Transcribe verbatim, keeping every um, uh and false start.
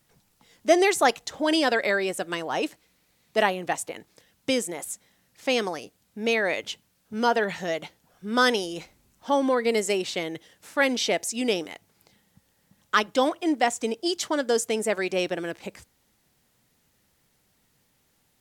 Then there's like twenty other areas of my life that I invest in. Business, family, marriage, motherhood, money, home organization, friendships, you name it. I don't invest in each one of those things every day, but I'm going to pick